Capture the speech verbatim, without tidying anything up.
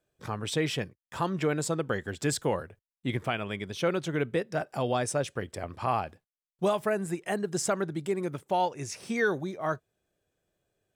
conversation. Come join us on the Breakers Discord. You can find a link in the show notes or go to bit.ly slash breakdownpod. Well, friends, the end of the summer, the beginning of the fall is here. We are